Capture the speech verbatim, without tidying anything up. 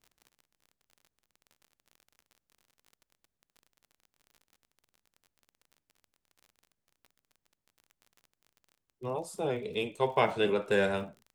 Nossa, em qual parte da Inglaterra?